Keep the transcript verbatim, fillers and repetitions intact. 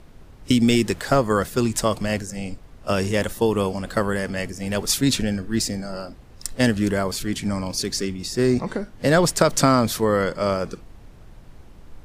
he made the cover of Philly Talk magazine. Uh, he had a photo on the cover of that magazine that was featured in the recent uh, interview that I was featuring on on six A B C. Okay. And that was tough times for uh, the